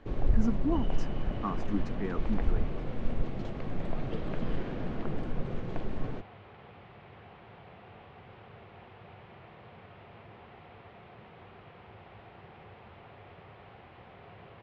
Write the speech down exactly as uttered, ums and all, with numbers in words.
Because of what? Asked Rouletabille eagerly.